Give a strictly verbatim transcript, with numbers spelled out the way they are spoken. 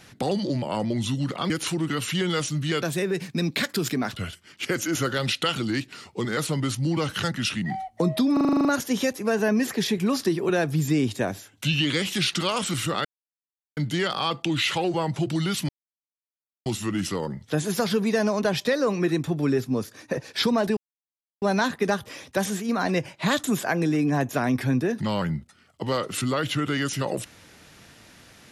Baumumarmung so gut an. Jetzt fotografieren lassen, wie er dasselbe mit dem Kaktus gemacht hat. Jetzt ist er ganz stachelig und erstmal bis Montag krankgeschrieben. Und du machst dich jetzt über sein Missgeschick lustig, oder wie sehe ich das? Die gerechte Strafe für einen derart durchschaubaren Populismus, würde ich sagen. Das ist doch schon wieder eine Unterstellung mit dem Populismus. Schon mal drüber nachgedacht, dass es ihm eine Herzensangelegenheit sein könnte? Nein, aber vielleicht hört er jetzt ja auf.